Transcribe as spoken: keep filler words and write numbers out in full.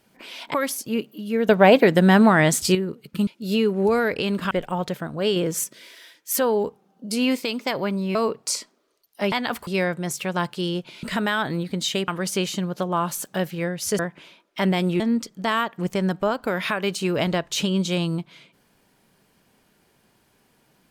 Of course, you, you're the writer, the memoirist. You you were in combat all different ways. So do you think that when you wrote a end of year of Mister Lucky, come out and you can shape conversation with the loss of your sister, and then you end that within the book, or how did you end up changing?